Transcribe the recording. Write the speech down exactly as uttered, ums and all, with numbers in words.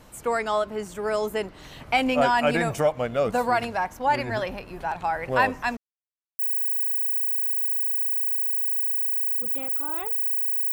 storing all of his drills and ending I, on I you didn't know drop my notes. The running backs. Well, I didn't really hit you that hard. Well, I'm, I'm